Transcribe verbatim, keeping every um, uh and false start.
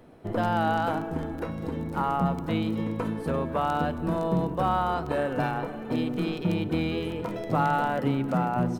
Abdi sobat mubah gelah idi idi paribas